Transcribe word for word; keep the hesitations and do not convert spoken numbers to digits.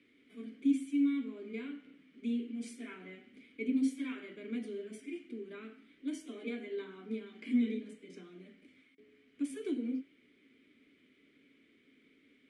fortissima voglia di mostrare e di mostrare per mezzo della scrittura la storia della mia cagnolina speciale. Passato comunque